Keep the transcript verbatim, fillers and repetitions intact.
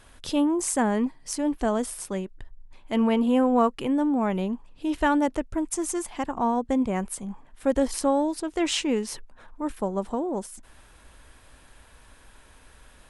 King's son soon fell asleep, and when he awoke in the morning, he found that the princesses had all been dancing, for the soles of their shoes were full of holes.